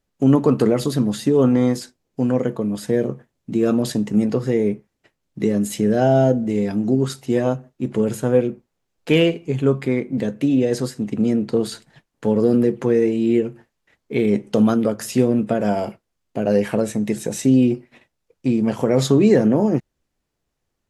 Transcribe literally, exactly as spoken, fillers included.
uno controlar sus emociones, uno reconocer, digamos, sentimientos de, de ansiedad, de angustia y poder saber qué es lo que gatilla esos sentimientos, por dónde puede ir eh, tomando acción para, para dejar de sentirse así y mejorar su vida, ¿no?